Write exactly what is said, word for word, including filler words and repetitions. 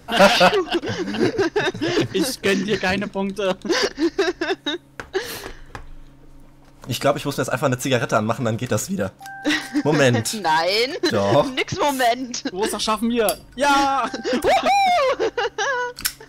Ich gönn dir keine Punkte. Ich glaube, ich muss mir jetzt einfach eine Zigarette anmachen, dann geht das wieder. Moment. Nein. Doch. Nix Moment. Großer schaffen wir. Ja.